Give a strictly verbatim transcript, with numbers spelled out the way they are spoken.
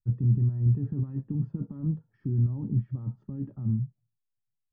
gehört dem Gemeindeverwaltungsverband Schönau im Schwarzwald an.